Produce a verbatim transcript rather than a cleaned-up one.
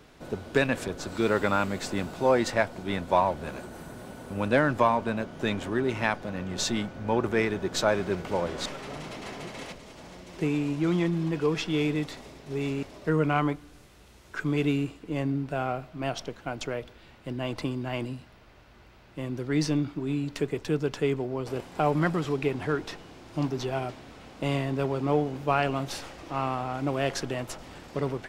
The benefits of good ergonomics, the employees have to be involved in it. And when they're involved in it, things really happen, and you see motivated, excited employees. The union negotiated the ergonomic committee in the master contract in nineteen ninety. And the reason we took it to the table was that our members were getting hurt on the job, and there was no violence, uh, no accidents. But over